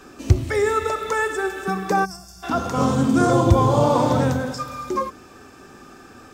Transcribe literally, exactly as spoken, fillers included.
Feel the presence of God upon the waters.